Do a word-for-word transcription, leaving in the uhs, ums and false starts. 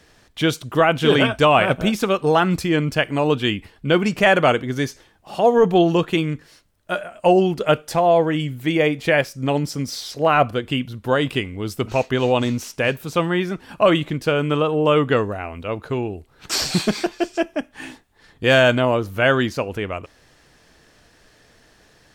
just gradually die. A piece of Atlantean technology. Nobody cared about it because this horrible-looking uh, old Atari V H S nonsense slab that keeps breaking was the popular one instead for some reason. Oh, you can turn the little logo round. Oh, cool. Yeah, no, I was very salty about that.